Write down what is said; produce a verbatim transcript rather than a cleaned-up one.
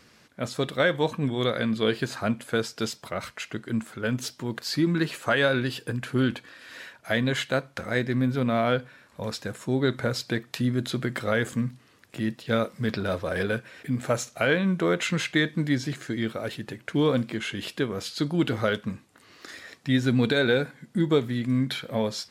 Erst vor drei Wochen wurde ein solches handfestes Prachtstück in Flensburg ziemlich feierlich enthüllt. Eine Stadt dreidimensional aus der Vogelperspektive zu begreifen, geht ja mittlerweile in fast allen deutschen Städten, die sich für ihre Architektur und Geschichte was zugute halten. Diese Modelle, überwiegend aus